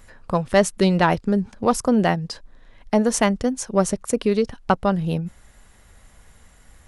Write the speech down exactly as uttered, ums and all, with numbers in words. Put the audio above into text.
confessed the indictment, was condemned, and the sentence was executed upon him.